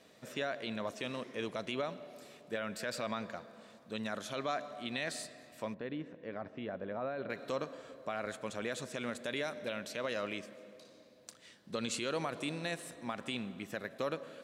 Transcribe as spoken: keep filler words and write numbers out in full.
e Innovación Educativa de la Universidad de Salamanca, doña Rosalba Inés Fonteriz García, delegada del Rector para la Responsabilidad Social Universitaria de la Universidad de Valladolid, don Isidoro Martínez Martín, vicerrector